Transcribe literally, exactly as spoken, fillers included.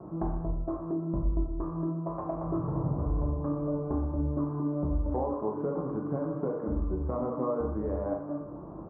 Pause for seven to ten seconds to sanitize the air.